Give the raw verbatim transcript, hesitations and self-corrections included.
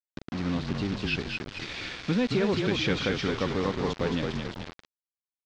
девяносто девять и шесть. Вы знаете, я вот что сейчас хочу, какой вопрос поднять.